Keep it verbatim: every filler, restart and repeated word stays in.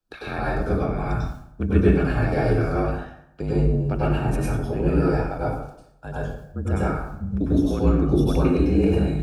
ท้ายก็แบบว่ามันเป็นปัญหาใหญ่แล้วก็เป็นปัญหาในสังคมเรื่อยๆแบบอาจจะมาจากบุคคลบุคคลนิดๆ